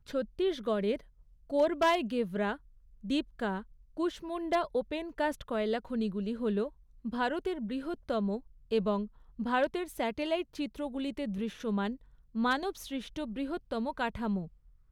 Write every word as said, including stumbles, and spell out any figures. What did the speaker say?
ছত্তিশগড়ের কোরবায় Gevra, Dipka, Kusmunda open caste কয়লা খনিগুলি হল ভারতের বৃহত্তম এবং ভারতের স্যাটেলাইট চিত্রগুলিতে দৃশ্যমান মানবসৃষ্ট বৃহত্তম কাঠামো।